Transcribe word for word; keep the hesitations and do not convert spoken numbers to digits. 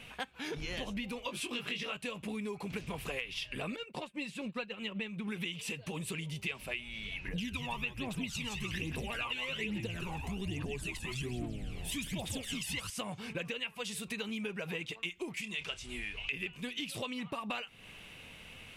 Yes. Porte bidon, option réfrigérateur pour une eau complètement fraîche. La même transmission que la dernière B M W X sept pour une solidité infaillible. Guidon avec lance-missile intégré, droit à l'arrière et huit à l'avant pour des grosses explosions. Suspension X R cent, la dernière fois j'ai sauté d'un immeuble avec et aucune égratignure. Et des pneus X trois mille par balle.